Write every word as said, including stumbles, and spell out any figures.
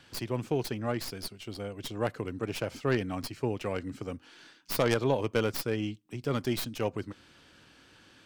So he'd won fourteen races, which was a which was a record in British F three in ninety-four, driving for them. So he had a lot of ability. He'd done a decent job with me.